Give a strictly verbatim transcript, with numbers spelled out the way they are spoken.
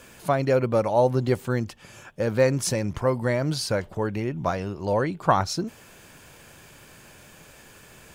Find out about all the different events and programs uh, coordinated by Laurie Crossan.